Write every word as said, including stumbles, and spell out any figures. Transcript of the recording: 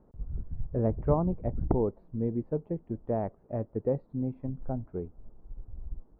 Electronic exports may be subject to tax at the destination country.